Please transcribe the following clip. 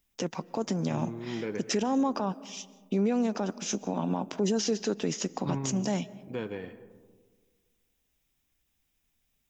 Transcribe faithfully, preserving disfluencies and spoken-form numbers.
봤거든요. 음, 네네. 그 드라마가 유명해가지고 아마 보셨을 수도 있을 것 음, 같은데, 네네.